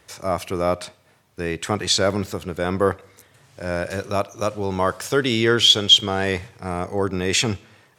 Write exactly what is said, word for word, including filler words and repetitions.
After that, the twenty-seventh of November, uh, that, that will mark thirty years since my uh, ordination